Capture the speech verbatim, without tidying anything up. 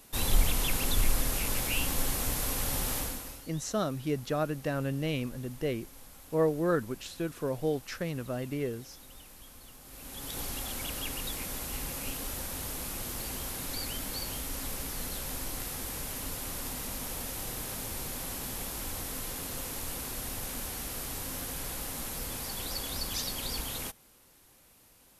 In some he had jotted down a name and a date, or a word which stood for a whole train of ideas.